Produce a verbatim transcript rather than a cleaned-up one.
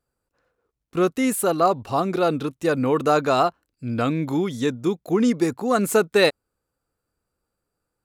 ಪ್ರತೀ ಸಲ ಭಾಂಗ್ರಾ ನೃತ್ಯ ನೋಡ್ದಾಗ ನಂಗೂ ಎದ್ದು ಕುಣೀಬೇಕು ಅನ್ಸತ್ತೆ.